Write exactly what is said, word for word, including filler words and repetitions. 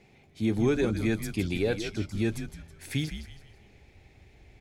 Hier wurde und wird gelehrt, studiert, viel